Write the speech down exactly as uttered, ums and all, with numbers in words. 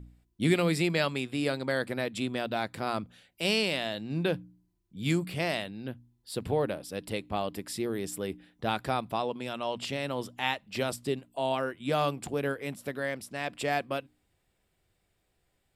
You can always email me, the young american at gmail dot com, and you can support us at take politics seriously dot com. Follow me on all channels at Justin R. Young, Twitter, Instagram, Snapchat, but